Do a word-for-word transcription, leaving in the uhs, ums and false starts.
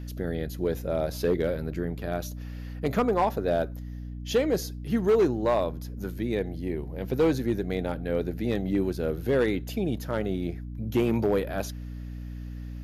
experience with uh, Sega and the Dreamcast. And coming off of that, Seamus, he really loved the V M U. And for those of you that may not know, the V M U was a very teeny tiny Game Boy-esque